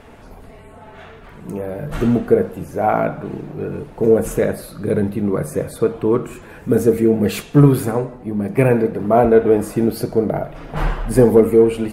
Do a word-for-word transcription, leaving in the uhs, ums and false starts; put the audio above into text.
é, democratizado, é, com acesso, garantindo o acesso a todos, mas havia uma explosão e uma grande demanda do ensino secundário. Desenvolveu os